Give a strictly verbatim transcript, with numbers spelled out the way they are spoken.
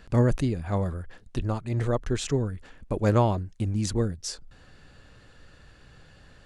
Dorothea, however, did not interrupt her story, but went on in these words.